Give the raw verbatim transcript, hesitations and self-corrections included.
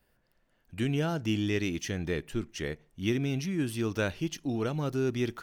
Dünya dilleri içinde Türkçe, yirminci yüzyılda hiç uğramadığı bir